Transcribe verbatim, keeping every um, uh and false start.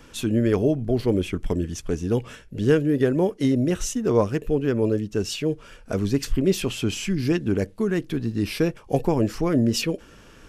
ce numéro. Bonjour Monsieur le Premier Vice-président, bienvenue également et merci d'avoir répondu à mon invitation à vous exprimer sur ce sujet de la collecte des déchets. Encore une fois, une mission